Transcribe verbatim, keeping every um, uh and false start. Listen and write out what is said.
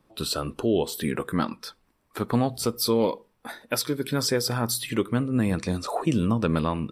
statusen på styrdokument. För på något sätt så, jag skulle väl kunna säga så här att styrdokumenten är egentligen skillnaden mellan